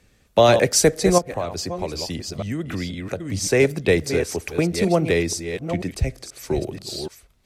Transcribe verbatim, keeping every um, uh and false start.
By accepting our privacy policies, you agree that we save the data for twenty-one days to detect frauds.